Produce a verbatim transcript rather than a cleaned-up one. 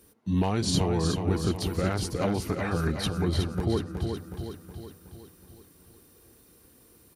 Mysore, with its vast elephant herds, was important.